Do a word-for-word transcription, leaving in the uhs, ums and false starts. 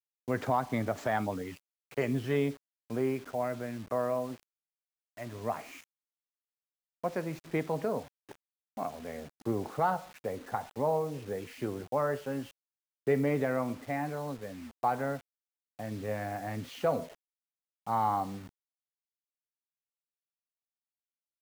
We're talking the families, Kinsey, Lee, Corbin, Burroughs, and Rush. What did these people do? Well, they grew crops, they cut roads, they shoed horses, they made their own candles and butter and, uh, and soap. Um,